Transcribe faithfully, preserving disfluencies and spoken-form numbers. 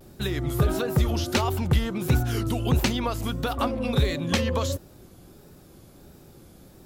leben. Selbst wenn sie uns Strafen geben, siehst du uns niemals mit Beamten reden. Lieber